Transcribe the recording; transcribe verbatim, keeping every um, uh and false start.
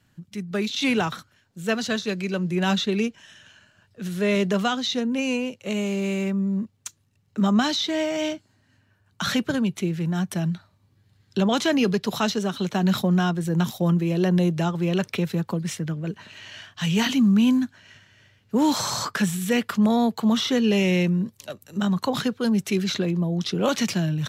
תתביישי לך. זה מה שיש להגיד למדינה שלי. ודבר שני, ממש הכי פרימיטיבי, נתן. למרות שאני בטוחה שזו החלטה נכונה, וזה נכון, ויהיה לה נהדר, ויהיה לה כיף, והכל בסדר, אבל היה לי מין, אוח, כזה כמו, כמו של, מהמקום הכי פרימיטיבי של האימהות, שלא לתת לה ללכת.